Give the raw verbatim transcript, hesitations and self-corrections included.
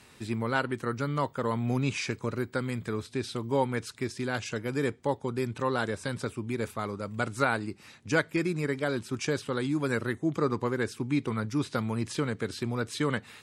L'arbitro Giannoccaro ammonisce correttamente lo stesso Gomez, che si lascia cadere poco dentro l'area senza subire fallo da Barzagli. Giaccherini regala il successo alla Juve nel recupero dopo aver subito una giusta ammonizione per simulazione